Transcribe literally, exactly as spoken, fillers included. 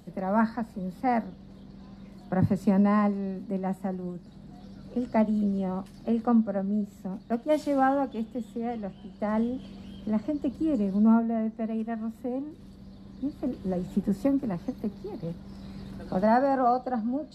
que trabaja sin ser profesional de la salud, el cariño, el compromiso, lo que ha llevado a que este sea el hospital que la gente quiere. Uno habla de Pereira Rosell y es la institución que la gente quiere. Podrá haber otras muchas.